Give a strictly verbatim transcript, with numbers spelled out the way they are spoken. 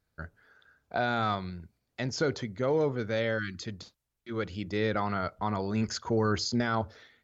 Um, and so to go over there and to do what he did on a on a links course. Now,